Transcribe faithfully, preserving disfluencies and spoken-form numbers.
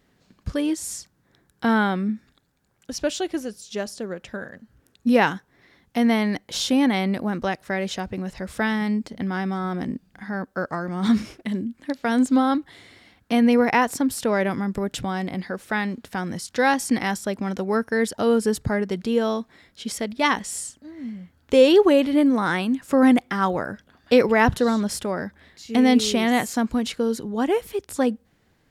please. Um, especially because it's just a return. Yeah. And then Shannon went Black Friday shopping with her friend and my mom and her, or our mom and her friend's mom. And they were at some store, I don't remember which one, and her friend found this dress and asked like one of the workers, oh, is this part of the deal? She said yes. Mm. They waited in line for an hour. Oh it wrapped gosh. around the store. Jeez. And then Shannon at some point, she goes, what if it's like